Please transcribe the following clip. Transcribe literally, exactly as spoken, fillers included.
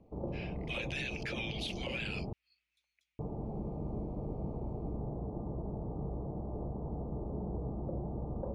By then, Cole's worn out.